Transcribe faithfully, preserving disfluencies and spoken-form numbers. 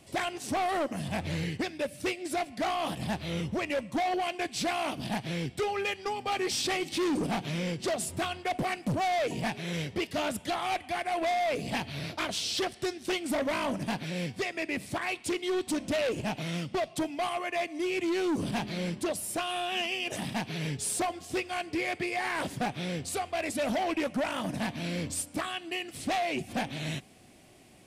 Stand firm in the things of God. When you go on the job, don't let nobody shake you. Just stand up and pray, because God got a way of shifting things around. They may be fighting you today, but tomorrow they need you to sign something on their behalf. Somebody say, hold your ground. Stand in faith.